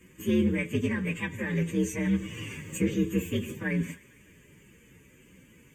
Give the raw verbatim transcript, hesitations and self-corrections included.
We're taking out the capital allocation to eighty-six point